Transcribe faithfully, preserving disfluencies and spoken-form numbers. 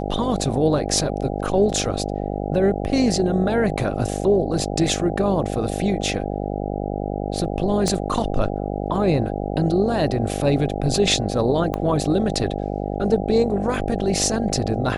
part of all except the Coal Trust, there appears in America a thoughtless disregard for the future. Supplies of copper, iron and lead in favoured positions are likewise limited, and are being rapidly centred in the